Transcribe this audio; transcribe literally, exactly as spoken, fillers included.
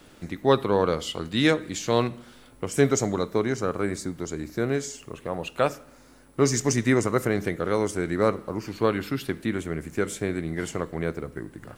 veinticuatro horas al día, y son los centros ambulatorios, la red de institutos de adicciones, los que llamamos C A D, los dispositivos de referencia encargados de derivar a los usuarios susceptibles de beneficiarse del ingreso en la comunidad terapéutica.